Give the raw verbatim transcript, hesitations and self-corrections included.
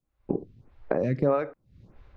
É aquela